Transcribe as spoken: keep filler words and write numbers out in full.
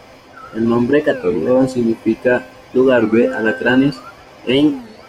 El nombre Cato León significa "lugar de alacranes" en